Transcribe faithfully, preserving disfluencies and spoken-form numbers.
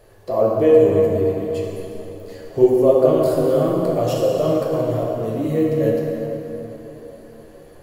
Տարբեր հորիքների միջև։ Հովվական խնամք, աշխատանք անհատների հետ այդ